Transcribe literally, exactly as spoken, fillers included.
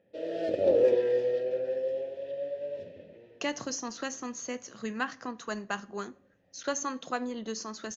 quatre cent soixante-sept rue Marc-Antoine Bargoin, soixante-trois mille deux cent soixante